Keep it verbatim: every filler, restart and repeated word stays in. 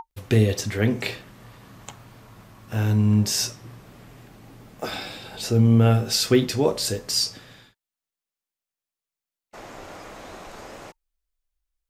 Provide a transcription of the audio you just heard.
beer to drink and some uh, sweet Wotsits.